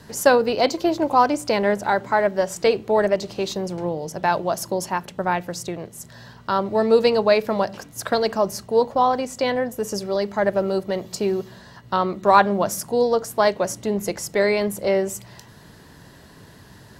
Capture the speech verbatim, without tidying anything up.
So the education quality standards are part of the State Board of Education's rules about what schools have to provide for students. Um, we're moving away from what's currently called school quality standards. This is really part of a movement to um, broaden what school looks like, what students' experience is.